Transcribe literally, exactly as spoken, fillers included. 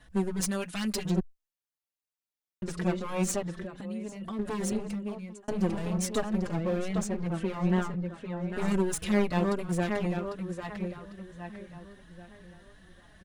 There was no advantage in discoveries, and even in obvious inconvenience and delay, stopping discovery and sending free on now. The order was carried out exactly.